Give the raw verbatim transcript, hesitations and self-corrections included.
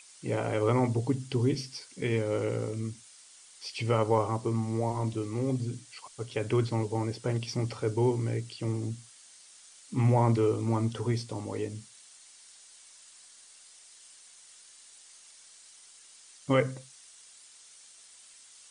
Il y a vraiment beaucoup de touristes et hem, si tu veux avoir un peu moins de monde, je crois qu'il y a d'autres endroits en Espagne qui sont très beaux, mais qui ont moins de moins de touristes en moyenne. Ouais,